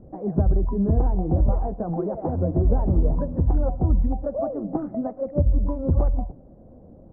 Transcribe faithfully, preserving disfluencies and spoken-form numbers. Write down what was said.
Изобретены ранее, поэтому я следую далее. Запиши на суд, не как против душ, накачать тебе не хватит.